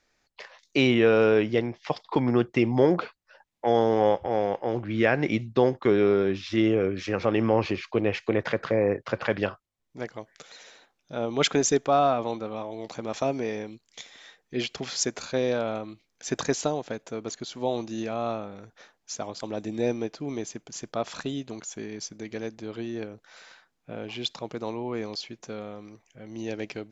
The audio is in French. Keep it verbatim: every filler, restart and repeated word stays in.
Et euh, il y a une forte communauté Hmong en, en, en Guyane. Et donc, euh, j'ai, euh, j'ai- j'en ai mangé. Je connais, je connais très, très, très, très bien. D'accord. Euh, moi, je connaissais pas avant d'avoir rencontré ma femme et, et je trouve que c'est très, euh, c'est très sain en fait, parce que souvent on dit ah euh, ça ressemble à des nems et tout, mais c'est c'est pas frit, donc c'est c'est des galettes de riz euh, euh, juste trempées dans l'eau et ensuite euh, euh, mis avec euh,